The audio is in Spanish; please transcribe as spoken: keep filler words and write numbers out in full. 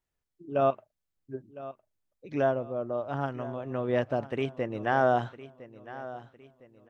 Lo, lo, claro, pero lo- ajá, no, me- no voy a estar triste ni nada.